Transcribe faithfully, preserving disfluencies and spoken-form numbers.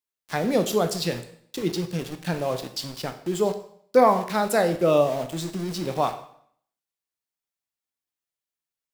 还没有出来之前，就已经可以去看到一些迹象，比如说对啊，它在一个就是第一季的话，